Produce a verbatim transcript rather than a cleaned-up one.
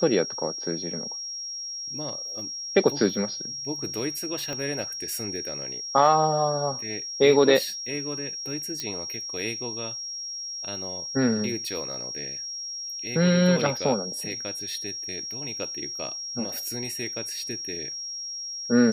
トリアとかは通じるのかな。まあ、結構通じます？僕、ドイツ語喋れなくて住んでたのに。ああ、で、英語で。英語で、ドイツ人は結構英語が、あの、うん、流暢なので、英語でどうにか生活してて、どうにかっていうか、うん、まあ普通に生活してて、うん